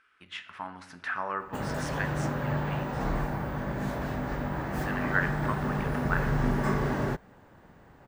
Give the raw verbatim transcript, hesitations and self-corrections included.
of almost intolerable suspense and pain. Then I heard it rumbling at the lamp.